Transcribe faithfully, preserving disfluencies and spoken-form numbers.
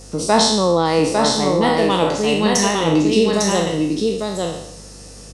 professional life. Professional I met life, them on a plane one time and we became friends and we became friends on